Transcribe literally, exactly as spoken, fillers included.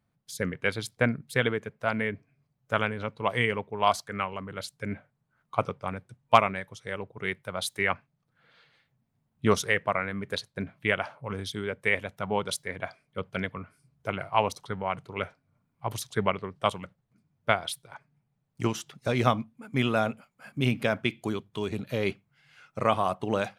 se, miten se sitten selvitetään, niin tällä niin sanotulla E-lukulaskennalla, millä sitten katsotaan, että paraneeko se E-luku riittävästi ja jos ei parane, mitä sitten vielä olisi syytä tehdä tai voitaisiin tehdä, jotta niin kuin tälle avustuksen vaaditulle, avustuksen vaaditulle tasolle päästään. Just, ja ihan millään, mihinkään pikkujuttuihin ei rahaa tule